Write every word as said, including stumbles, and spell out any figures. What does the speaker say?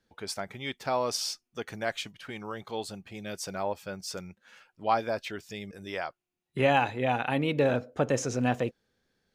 focused on. Can you tell us the connection between wrinkles and peanuts and elephants and why that's your theme in the app? Yeah, yeah. I need to put this as an F A Q.